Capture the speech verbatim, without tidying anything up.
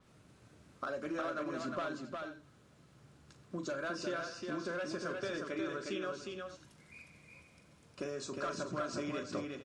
a la querida banda municipal. Muchas gracias, y muchas gracias a ustedes, queridos vecinos, que de sus casas puedan seguir esto.